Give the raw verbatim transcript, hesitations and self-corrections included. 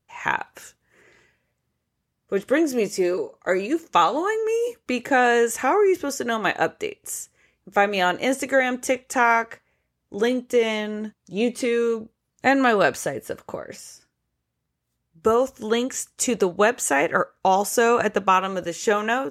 have. Which brings me to, are you following me? Because how are you supposed to know my updates? You can find me on Instagram, TikTok, LinkedIn, YouTube, and my websites, of course. Both links to the website are also at the bottom of the show notes.